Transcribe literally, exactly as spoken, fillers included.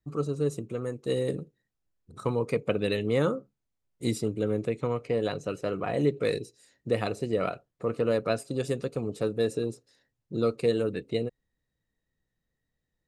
un proceso de simplemente como que perder el miedo y simplemente como que lanzarse al baile y pues dejarse llevar. Porque lo que pasa es que yo siento que muchas veces lo que los detiene